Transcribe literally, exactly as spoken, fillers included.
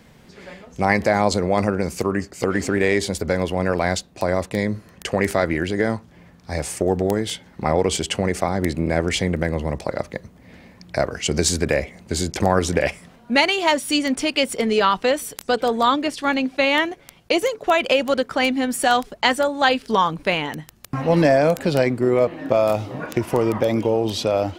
nine thousand one hundred thirty-three days since the Bengals won their last playoff game, twenty-five years ago. I have four boys. My oldest is twenty-five. He's never seen the Bengals win a playoff game, ever. So this is the day. This is tomorrow's the day. Many have season tickets in the office, but the longest-running fan isn't quite able to claim himself as a lifelong fan. Well, no, because I grew up uh, before the Bengals uh,